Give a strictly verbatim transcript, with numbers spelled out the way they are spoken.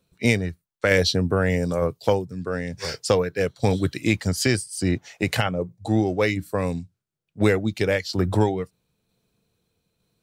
any fashion brand or clothing brand. Right. So at that point with the inconsistency, it kind of grew away from where we could actually grow it.